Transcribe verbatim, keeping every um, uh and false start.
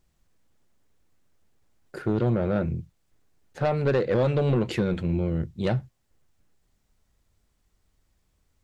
그러면은 사람들의 애완동물로 키우는 동물이야?